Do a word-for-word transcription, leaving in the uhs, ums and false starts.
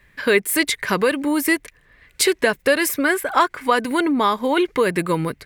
حٲدثٕچ خبر بوزتھ چھ دفترس منٛز اکھ وودوُن ماحول پٲدٕ گوٚمت۔